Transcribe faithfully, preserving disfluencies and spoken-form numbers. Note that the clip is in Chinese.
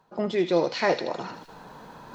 工具就太多了。